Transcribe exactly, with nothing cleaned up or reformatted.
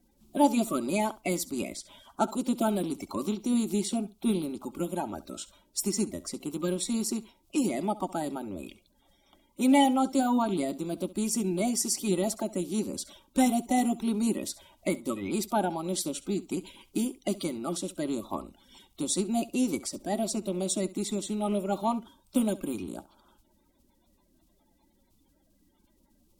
Ραδιοφωνία ες μπι ες. Ακούτε το αναλυτικό δελτίο ειδήσεων του ελληνικού προγράμματος. Στη σύνταξη και την παρουσίαση η Έμα Παπαεμμανουήλ. Η Νέα Νότια Ουαλία αντιμετωπίζει νέες ισχυρές καταιγίδες, περαιτέρω πλημμύρες, εντολής παραμονής στο σπίτι ή εκενώσεις περιοχών. Το Σίδνεϊ ήδη ξεπέρασε το μέσο ετήσιο σύνολο βροχών τον Απρίλιο.